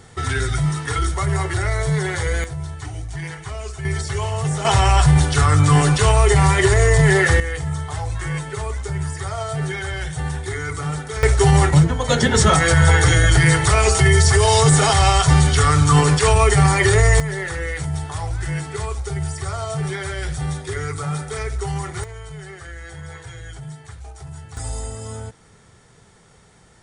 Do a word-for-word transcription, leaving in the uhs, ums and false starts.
España bien, tú que más viciosa, ya no lloraré, aunque yo te extrañe, quédate conmigo. Eres más viciosa, ya no lloraré, aunque yo te extrañe, quédate con él.